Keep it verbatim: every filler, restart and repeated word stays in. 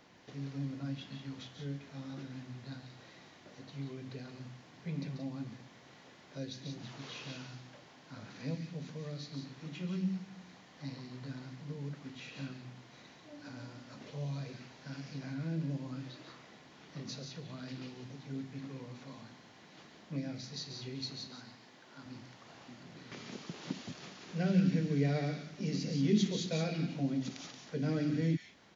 think it would be nice as your spirit are, and uh, that you would um, bring to mind those things which uh, are helpful for us individually, and uh, Lord, which um, uh, apply uh, in our own lives in such a way, Lord, that you would be glorified. We ask this in Jesus' name. Amen. Knowing who we are is a useful starting point for knowing who